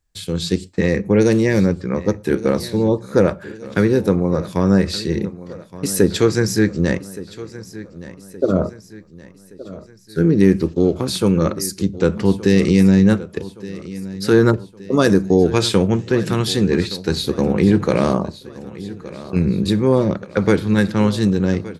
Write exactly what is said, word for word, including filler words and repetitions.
ションしてきて、これが似合うなっていうの分かってるから、その枠からはみ出たものは買わないし、一切挑戦する気ない。だから、そういう意味で言うと、こう、ファッションが好きって到底言えないなって。そういうなんか、前でこう、ファッションを本当に楽しんでる人たちとかもいるから、うん、自分はやっぱりそんなに楽しんでない